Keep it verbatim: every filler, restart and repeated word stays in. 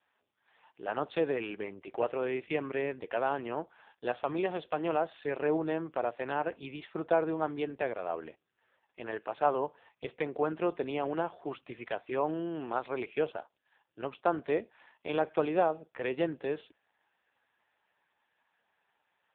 La noche del veinticuatro de diciembre de cada año, las familias españolas se reúnen para cenar y disfrutar de un ambiente agradable. En el pasado, este encuentro tenía una justificación más religiosa. No obstante, en la actualidad, creyentes